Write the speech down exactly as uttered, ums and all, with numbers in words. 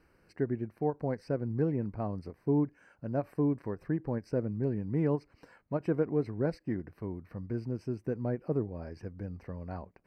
distributed four point seven million pounds of food, enough food for three point seven million meals. Much of it was rescued food from businesses that might otherwise have been thrown out.